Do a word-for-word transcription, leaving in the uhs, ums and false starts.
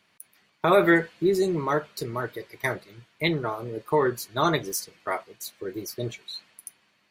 However, using mark-to-market accounting, Enron records non-existent profits for these ventures.